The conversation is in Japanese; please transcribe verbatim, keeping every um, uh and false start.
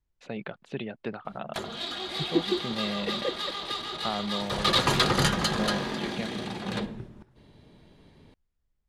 際がっつりやってたから、正直ね、あの、の受験